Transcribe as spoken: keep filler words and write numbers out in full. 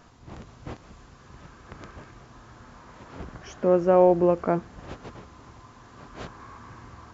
что за облако